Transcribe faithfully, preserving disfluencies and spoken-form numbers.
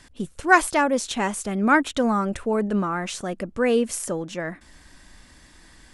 He thrust out his chest and marched along toward the marsh like a brave soldier.